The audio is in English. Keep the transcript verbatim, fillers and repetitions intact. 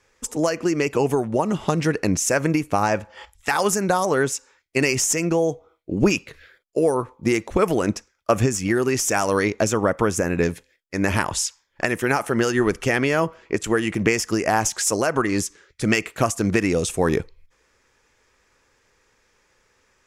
most likely make over one hundred seventy-five thousand dollars in a single week, or the equivalent of his yearly salary as a representative in the House. And if you're not familiar with Cameo, it's where you can basically ask celebrities to make custom videos for you.